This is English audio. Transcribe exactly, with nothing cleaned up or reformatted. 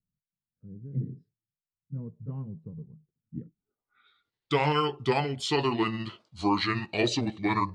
Is it? It is. No, it's Donald Sutherland. Yeah. Donald, Donald Sutherland version, also with Leonard